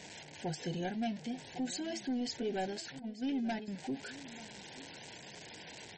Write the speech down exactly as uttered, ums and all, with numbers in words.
Posteriormente, cursó estudios privados con Bill Martin Cook.